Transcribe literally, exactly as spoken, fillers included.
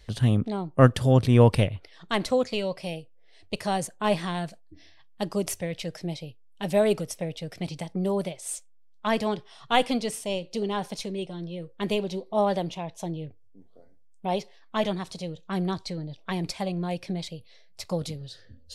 the time? No. Or totally okay? I'm totally okay because I have a good spiritual committee, a very good spiritual committee that know this. I don't, I can just say, do an Alpha two Omega on you, and they will do all them charts on you. Okay. Right? I don't have to do it. I'm not doing it. I am telling my committee to go do it.